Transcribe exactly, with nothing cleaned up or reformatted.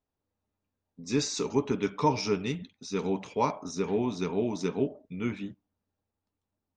dix route de Corgenay, zéro trois, zéro zéro zéro Neuvy